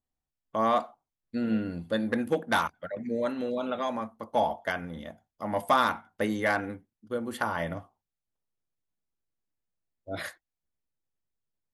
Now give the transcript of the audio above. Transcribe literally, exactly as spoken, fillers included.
เพราะอืมเป็นเป็นพวกดาบแล้วม้วนม้วนแล้วก็เอามาประกอบกันอย่างเงี้ยเอามาฟาดตีกันเพื่อนผู้ชายเนาะ